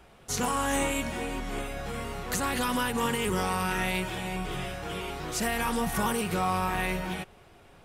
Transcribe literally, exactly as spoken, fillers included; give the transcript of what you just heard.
Slide, cause I got my money right. Said I'm a funny guy.